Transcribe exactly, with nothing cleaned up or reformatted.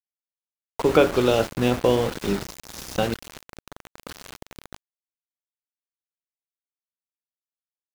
Coca-Cola Snapple is sunny.